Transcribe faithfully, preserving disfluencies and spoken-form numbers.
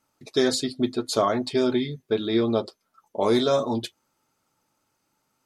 beschäftigte er sich mit der Zahlentheorie bei Leonhard Euler und